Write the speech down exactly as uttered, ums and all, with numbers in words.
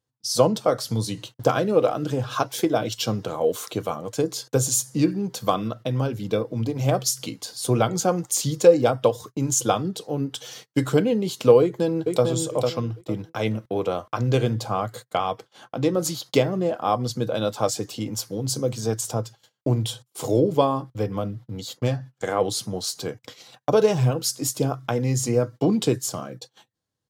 Sonntagsmusik. Der eine oder andere hat vielleicht schon drauf gewartet, dass es irgendwann einmal wieder um den Herbst geht. So langsam zieht er ja doch ins Land und wir können nicht leugnen, dass es auch schon den ein oder anderen Tag gab, an dem man sich gerne abends mit einer Tasse Tee ins Wohnzimmer gesetzt hat und froh war, wenn man nicht mehr raus musste. Aber der Herbst ist ja eine sehr bunte Zeit.